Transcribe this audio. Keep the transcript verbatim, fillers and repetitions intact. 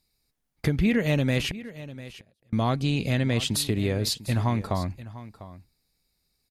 Computer animation, Computer animation, Magi Animation Studios in Hong Kong. In Hong Kong.